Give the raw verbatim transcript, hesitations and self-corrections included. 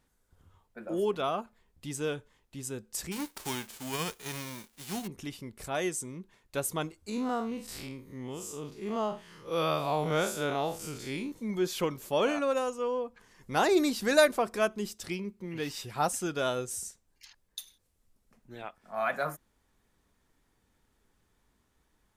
Belassen. Oder diese, diese Trinkkultur in jugendlichen Kreisen, dass man immer mittrinken muss und immer, äh, warum hörst du denn auf zu trinken? Bist schon voll ja. oder so? Nein, ich will einfach gerade nicht trinken, ich hasse das. Ja. Oh, das